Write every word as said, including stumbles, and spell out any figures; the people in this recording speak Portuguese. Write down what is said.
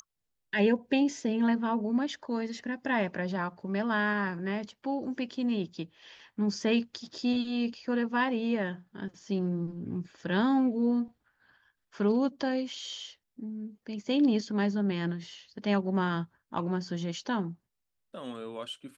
Aí eu pensei em levar algumas coisas para a praia, para já comer lá, né? Tipo um piquenique. Não sei o que, que, que eu levaria. Assim, um frango, frutas. Hum, Pensei nisso, mais ou menos. Você tem alguma, alguma sugestão? Então, eu acho que